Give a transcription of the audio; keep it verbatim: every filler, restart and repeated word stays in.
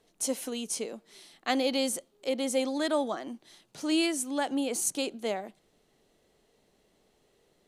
to flee to. And it is it is a little one. Please let me escape there.